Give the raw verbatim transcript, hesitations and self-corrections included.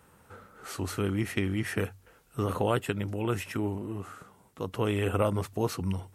su sve više i više zahvaćeni bolešću, a to je radno sposobno